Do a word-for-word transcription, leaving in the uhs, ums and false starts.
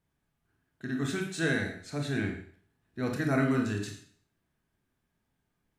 그리고 실제 사실 이게 어떻게 다른 건지